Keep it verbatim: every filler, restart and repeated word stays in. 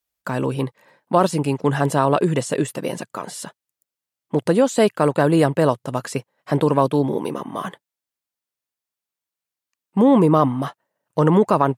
seikkailuihin, varsinkin kun hän saa olla yhdessä ystäviensä kanssa. Mutta jos seikkailu käy liian pelottavaksi, hän turvautuu muumimammaan. Muumimamma on mukavan